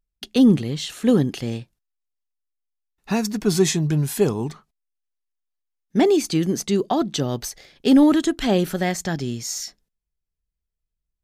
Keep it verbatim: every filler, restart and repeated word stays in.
English fluently. Has the position been filled? Many students do odd jobs in order to pay for their studies.